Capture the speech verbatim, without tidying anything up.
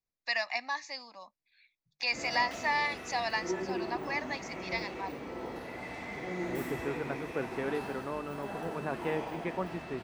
pero es más seguro que se lanzan, se abalanzan sobre una cuerda y se tiran al mar. Uy, que esto suena súper chévere, pero no, no, no, ¿cómo? O sea, ¿qué, ¿en qué consiste?